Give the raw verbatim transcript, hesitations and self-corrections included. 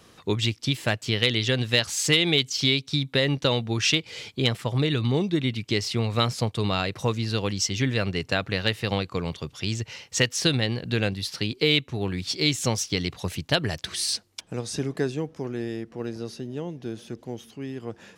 Objectif, attirer les jeunes vers ces métiers qui peinent à embaucher et informer le monde de l'éducation. Vincent Thomas est proviseur au lycée Jules Verne d'Étaples et référent école entreprise. Cette semaine de l'industrie est pour lui essentielle et profitable à tous. Alors c'est l'occasion pour les, pour les enseignants de se construire